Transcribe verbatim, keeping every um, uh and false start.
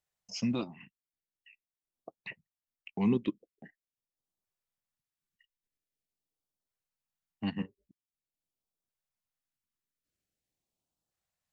Aslında onu du- Hı hı.